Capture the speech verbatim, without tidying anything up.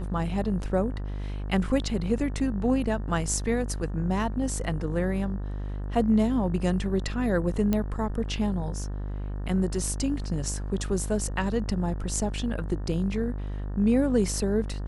of my head and throat, and which had hitherto buoyed up my spirits with madness and delirium, had now begun to retire within their proper channels, and the distinctness which was thus added to my perception of the danger merely served